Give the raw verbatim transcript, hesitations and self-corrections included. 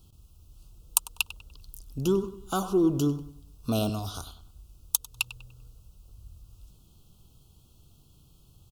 Du ahorow du mɛn no ha.